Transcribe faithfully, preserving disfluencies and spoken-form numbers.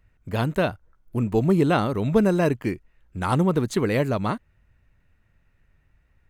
காந்தா, உன் பொம்மையெல்லாம் ரொம்ப நல்லா இருக்கு. நானும் அத வச்சு விளையாடலாமா?